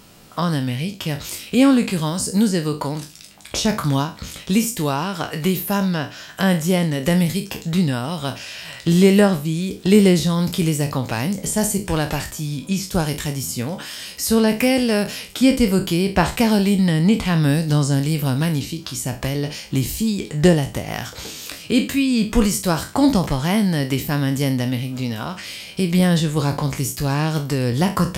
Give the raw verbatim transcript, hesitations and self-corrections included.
en Amérique. Et en l'occurrence, nous évoquons chaque mois l'histoire des femmes indiennes d'Amérique du Nord, les, leur vie, les légendes qui les accompagnent. Ça, c'est pour la partie histoire et tradition, sur laquelle, qui est évoquée par Caroline Needhammer dans un livre magnifique qui s'appelle « Les filles de la Terre ». Et puis, pour l'histoire contemporaine des femmes indiennes d'Amérique du Nord, eh bien, je vous raconte l'histoire de Lakota